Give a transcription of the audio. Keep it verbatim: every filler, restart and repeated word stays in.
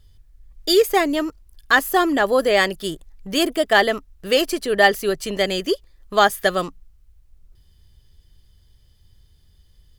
ఈశాన్యం, అస్సాం నవోదయానికి దీర్ఘకాలం వేచి చూడాల్సి వచ్చిందనేది వాస్తవం.